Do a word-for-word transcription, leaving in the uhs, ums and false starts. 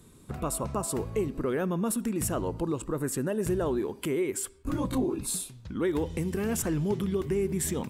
Paso a paso, el programa más utilizado por los profesionales del audio, que es Pro Tools. Luego entrarás al módulo de edición.